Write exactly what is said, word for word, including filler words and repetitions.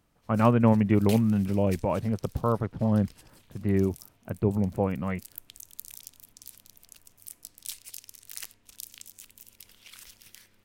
I know they normally do London in July, but I think it's the perfect time to do a Dublin Fight Night.